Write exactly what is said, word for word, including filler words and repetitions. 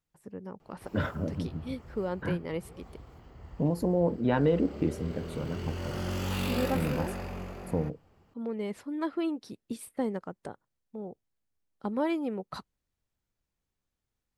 するな、お母さん、あの時、不安定になりすぎて。そもそも辞めるっていう選択肢はなかったそれがすごい。の。そう。もうね、そんな雰囲気一切なかった。もう、あまりにもかっ